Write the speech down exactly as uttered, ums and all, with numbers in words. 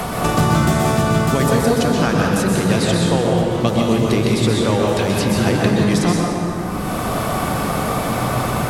為濟州長大人星期日宣布，墨爾本地鐵隧道提前喺今個月三